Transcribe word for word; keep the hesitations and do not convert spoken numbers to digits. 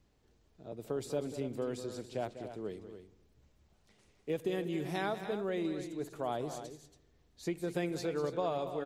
uh, the first seventeen verses of chapter three. If then you have been raised with Christ, seek the things that are above, where